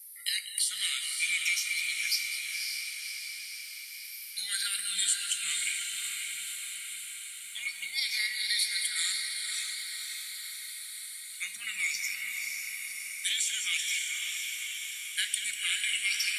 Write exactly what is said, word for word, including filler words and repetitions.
लोकसभा निर्वाचन मध्य सभा दो हजार उन्नीस में चुनाव है और दो हजार उन्नीस में चुनाव अपने वास्ते देश के वास्ते एक पार्टी के वास्ते